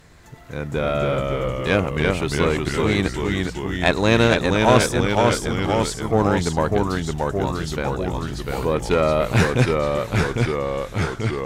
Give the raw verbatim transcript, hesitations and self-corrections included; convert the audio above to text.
And, uh, yeah, I mean, yeah, it's just I mean, like between, between, between Atlanta, Atlanta and Austin, Atlanta, Austin, Atlanta, Austin, cornering the market, cornering the market on his family. But, uh, but, uh, but, uh, but, uh,